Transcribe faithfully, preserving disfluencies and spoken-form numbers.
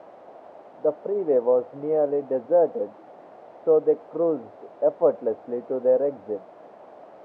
The freeway was nearly deserted, so they cruised effortlessly to their exit.